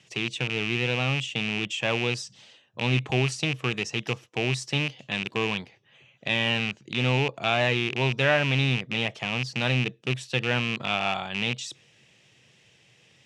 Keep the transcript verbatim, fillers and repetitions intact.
stage of the Reader Lounge in which I was only posting for the sake of posting and growing. And you know, I well, there are many many accounts, not in the Bookstagram uh, niche